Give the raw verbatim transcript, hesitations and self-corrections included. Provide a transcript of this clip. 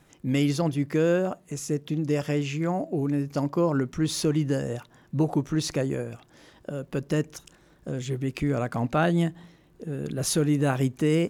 Mais ils ont du cœur et c'est une des régions où on est encore le plus solidaire, beaucoup plus qu'ailleurs. Euh, peut-être, euh, j'ai vécu à la campagne, euh, la solidarité